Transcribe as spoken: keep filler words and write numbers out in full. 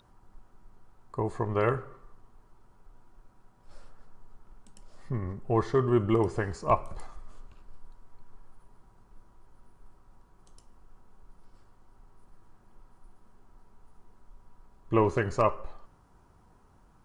go from there. Hmm, or should we blow things up? Blow things up.